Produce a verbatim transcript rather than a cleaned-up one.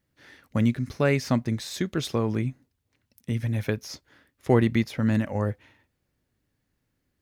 When you can play something super slowly, even if it's forty beats per minute or